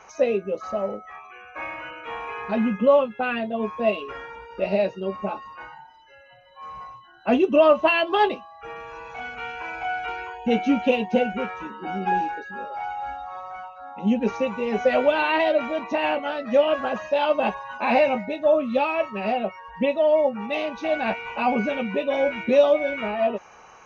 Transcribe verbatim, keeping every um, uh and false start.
save your soul? Are you glorifying those things that has no profit? Are you glorifying money that you can't take with you when you leave this world? And you can sit there and say, well, I had a good time. I enjoyed myself. I, I had a big old yard and I had a big old mansion. I, I was in a big old building. I had a